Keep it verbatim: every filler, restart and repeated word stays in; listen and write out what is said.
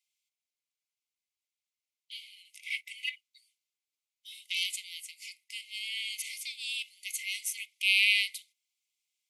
네, 맞아, 맞아. 가끔은 사진이 뭔가 자연스럽게 좀